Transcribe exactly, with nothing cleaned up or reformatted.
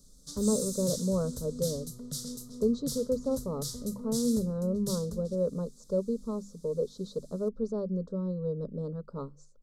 I might regret it more if I did. Then she took herself off, inquiring in her own mind whether it might still be possible that she should ever preside in the drawing-room at Manor Cross.